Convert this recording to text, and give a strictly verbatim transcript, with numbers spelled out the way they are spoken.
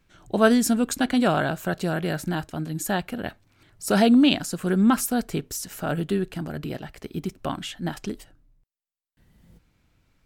och vad vi som vuxna kan göra för att göra deras nätvandring säkrare. Så häng med så får du massor av tips för hur du kan vara delaktig i ditt barns nätliv.